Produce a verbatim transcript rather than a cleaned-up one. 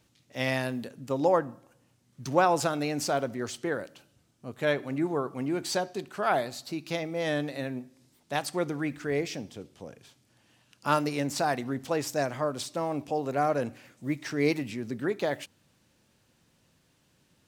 And the Lord dwells on the inside of your spirit. Okay, when you were when you accepted Christ, he came in, and that's where the recreation took place. On the inside, he replaced that heart of stone, pulled it out, and recreated you. The Greek actually